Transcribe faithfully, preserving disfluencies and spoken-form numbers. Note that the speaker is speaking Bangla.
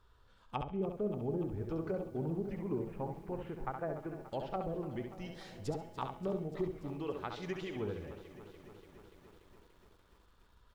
আপনি আপনার মনের ভেতরকার অনুভূতিগুলো সংস্পর্শে থাকা একজন অসাধারণ ব্যক্তি, যা আপনার মুখের সুন্দর হাসি দেখেই বোঝা যায়।